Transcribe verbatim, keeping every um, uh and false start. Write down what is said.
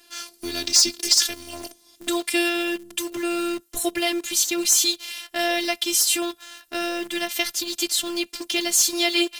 où elle a des cycles extrêmement longs. Donc, euh, double problème, puisqu'il y a aussi euh, la question euh, de la fertilité de son époux qu'elle a signalée.